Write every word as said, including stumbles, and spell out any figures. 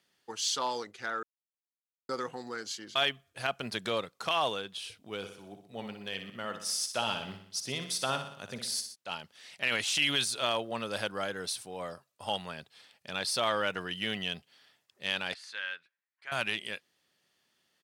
more solid carry another Homeland season. I happened to go to college with a woman named Meredith Stein. Steam? Stein? I think Stein. Anyway, she was uh, one of the head writers for Homeland, and I saw her at a reunion, and I said, God, it,